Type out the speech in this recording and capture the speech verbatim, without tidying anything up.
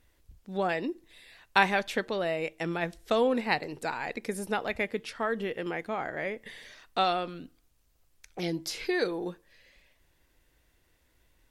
One, I have triple A and my phone hadn't died because it's not like I could charge it in my car, right? Um, and two,